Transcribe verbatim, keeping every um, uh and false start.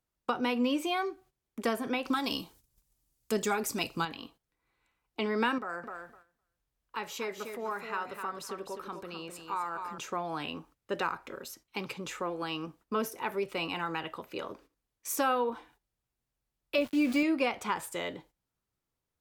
But magnesium doesn't make money. The drugs make money. And remember, I've shared, I've shared before, before how the pharmaceutical, pharmaceutical companies, companies are, are controlling the doctors and controlling most everything in our medical field. So if you do get tested